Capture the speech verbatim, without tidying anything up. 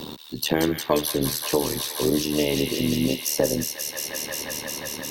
The term Hobson's choice originated in the mid-seventeenth century.